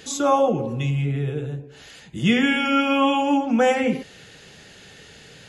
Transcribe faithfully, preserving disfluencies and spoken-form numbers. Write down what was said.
so near. You may